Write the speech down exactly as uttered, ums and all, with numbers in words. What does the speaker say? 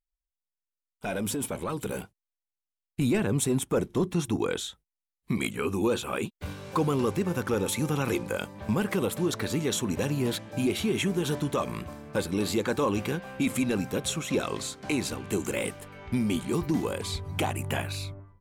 Ara em sents per l'altra. I ara em sents per totes dues. Millor dues, oi? Com en la teva declaració de la renda. Marca les dues caselles solidàries i així ajudes a tothom. Església Catòlica i finalitats socials. És el teu dret. Millor dues. Càritas.